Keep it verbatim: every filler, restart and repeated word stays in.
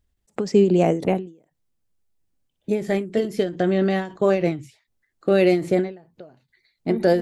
posibilidades realidad. Y esa intención también me da coherencia, coherencia en el actuar. Entonces,